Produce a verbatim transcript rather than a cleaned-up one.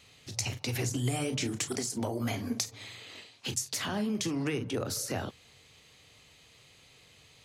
Detective has led you to this moment. It's time to rid yourself